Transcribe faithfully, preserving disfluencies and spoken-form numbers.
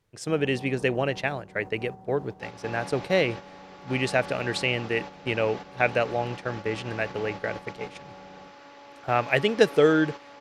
Some of it is because they want a challenge, right? They get bored with things, and that's okay. We just have to understand that, you know, have that long-term vision and that delayed gratification. Um, I think the third